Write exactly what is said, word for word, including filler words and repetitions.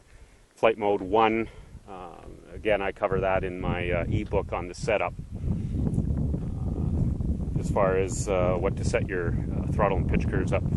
Flight mode one, uh, again, I cover that in my uh, ebook on the setup. Uh, as far as uh, what to set your uh, throttle and pitch curves up